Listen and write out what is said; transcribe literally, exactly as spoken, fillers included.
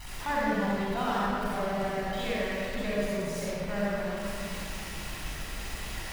Hardly had been gone before there appeared, nearly to the same vertical,